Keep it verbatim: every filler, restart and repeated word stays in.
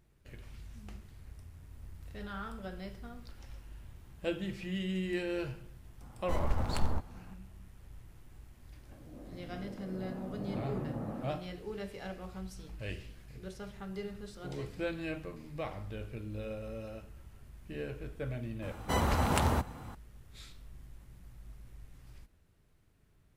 في نعم غنيتها؟ هذه في أربعة خمسة. اللي غنيتها المغنية الأولى، المغنية الأولى في أربعة وخمسين. أي. درس الحمد لله فاش غنيتها؟ والثانية بعد في في في الثمانينات.